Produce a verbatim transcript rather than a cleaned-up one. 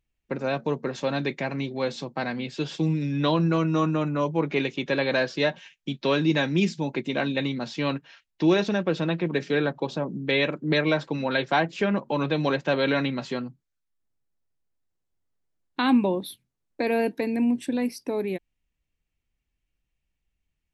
interpretada por personas de carne y hueso. Para mí eso es un no, no, no, no, no, porque le quita la gracia y todo el dinamismo que tiene la animación. ¿Tú eres una persona que prefiere las cosas ver, verlas como live action o no te molesta verlo en animación? Ambos, pero depende mucho la historia.